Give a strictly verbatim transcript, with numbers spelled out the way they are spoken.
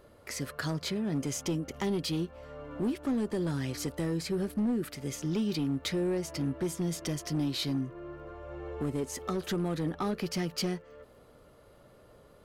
Of culture and distinct energy, we follow the lives of those who have moved to this leading tourist and business destination. With its ultra-modern architecture